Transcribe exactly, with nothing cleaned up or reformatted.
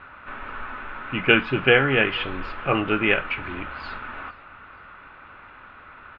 you go to Variations under the Attributes.